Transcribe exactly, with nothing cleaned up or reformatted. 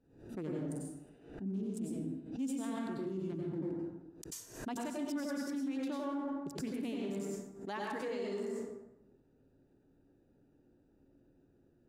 Brilliant. Amazing. His laughter gave them hope. My second choice for Team Rachel is pretty famous. Laughter is